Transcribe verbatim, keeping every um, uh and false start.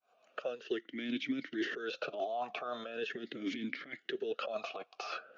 Conflict management refers to the long-term management of intractable conflicts.